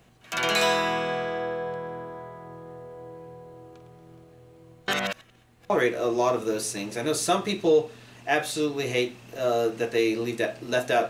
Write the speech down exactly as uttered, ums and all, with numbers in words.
Tolerate a lot of those things. I know some people absolutely hate uh, that they leave that left out